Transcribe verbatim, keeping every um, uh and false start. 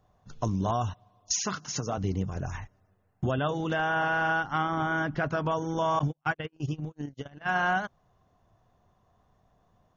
अल्लाह सख्त सजा देने वाला है। वलौला अन कतबल्लाहु अलैहिमुल जला,